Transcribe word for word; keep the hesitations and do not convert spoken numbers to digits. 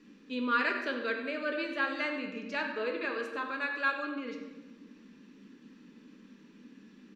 इमारत संघटने वरवीं जाल्ल्या निधीच्या गैरव्यवस्थापनाक लागून